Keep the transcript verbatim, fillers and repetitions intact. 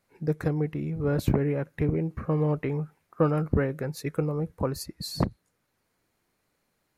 The committee was very active in promoting Ronald Reagan's economic policies.